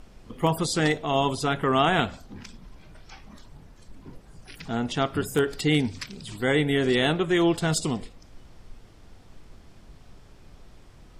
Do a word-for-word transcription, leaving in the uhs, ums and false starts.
The prophecy of Zechariah and chapter thirteen. It's very near the end of the Old Testament.